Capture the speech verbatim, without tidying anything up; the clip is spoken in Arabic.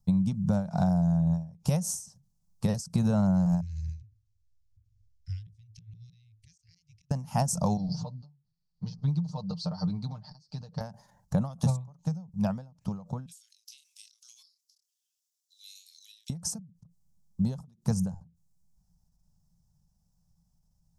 بنجيب آه كاس كاس كده نحاس او فضه. مش بنجيبه فضه بصراحه، بنجيبه نحاس كده ك... كنوع اه. تذكار كده، وبنعملها بطوله. كل يكسب بياخد الكاس ده.